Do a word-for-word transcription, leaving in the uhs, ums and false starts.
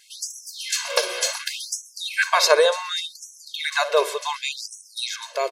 Repassarem l'actualitat del futbol base, resultats